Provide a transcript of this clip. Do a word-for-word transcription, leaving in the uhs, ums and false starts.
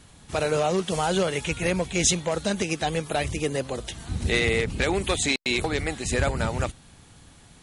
Para los adultos mayores, que creemos que es importante que también practiquen deporte. Eh, pregunto si, obviamente, será una... una...